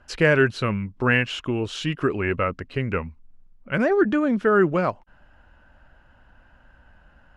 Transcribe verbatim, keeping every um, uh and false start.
scattered some branch schools secretly about the kingdom, and they were doing very well.